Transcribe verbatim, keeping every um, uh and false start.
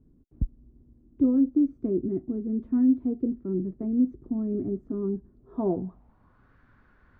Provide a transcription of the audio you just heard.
Dorothy's statement was in turn taken from the famous poem and song Home.